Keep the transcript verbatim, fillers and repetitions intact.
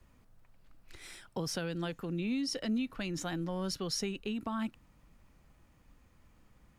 Also in local news, new Queensland laws will see e-bike